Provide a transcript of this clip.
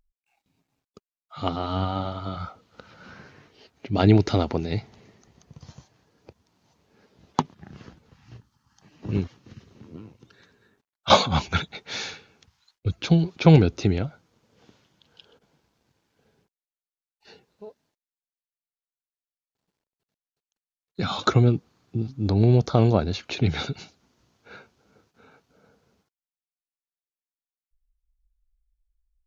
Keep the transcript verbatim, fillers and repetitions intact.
아, 좀 많이 못하나 보네. 음. 뭐 총, 총 몇 팀이야? 야, 그러면 너무 못하는 거 아니야, 십칠이면?